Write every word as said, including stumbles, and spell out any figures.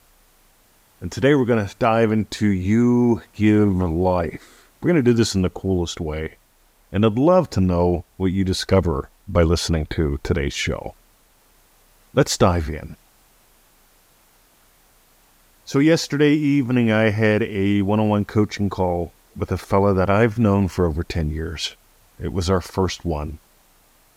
And today we're going to dive into You Give Life. We're going to do this in the coolest way. And I'd love to know what you discover by listening to today's show. Let's dive in. So yesterday evening I had a one-on-one coaching call with a fella that I've known for over ten years. It was our first one.